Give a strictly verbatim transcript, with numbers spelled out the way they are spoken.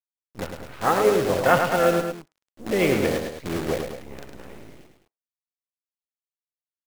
Gallai ddod allan neu methu wedi arna i.